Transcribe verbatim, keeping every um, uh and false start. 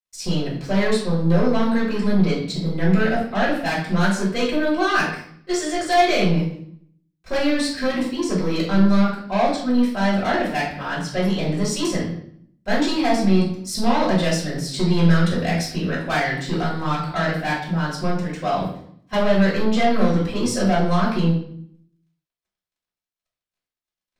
sixteen. Players will no longer be limited to the number of artifact mods that they can unlock. This is exciting! Players could feasibly unlock all twenty-five artifact mods by the end of the season. Bungie has made small adjustments to the amount of X P required to unlock artifact mods one through twelve. However, in general, the pace of unlocking